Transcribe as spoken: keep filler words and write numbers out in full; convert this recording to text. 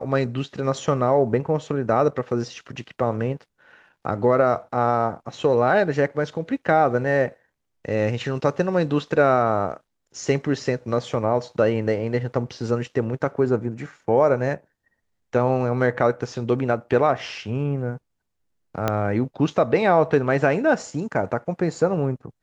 uma indústria nacional bem consolidada para fazer esse tipo de equipamento. Agora, a, a solar já é mais complicada, né? É, a gente não está tendo uma indústria cem por cento nacional disso daí ainda. Ainda já estamos precisando de ter muita coisa vindo de fora, né? Então, é um mercado que está sendo dominado pela China. Ah, e o custo está bem alto, mas ainda assim, cara, tá compensando muito.